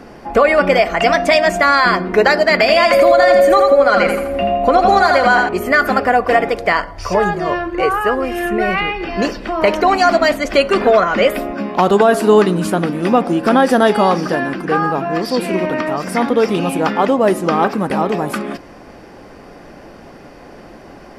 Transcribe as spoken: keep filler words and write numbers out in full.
というわけで始まっちゃいました。グダグダ恋愛相談室のコーナーです。このコーナーではリスナー様から送られてきた恋の エスオーエス メールに適当にアドバイスしていくコーナーです。アドバイス通りにしたのにうまくいかないじゃないかみたいなクレームが放送することにたくさん届いていますが、アドバイスはあくまでアドバイス。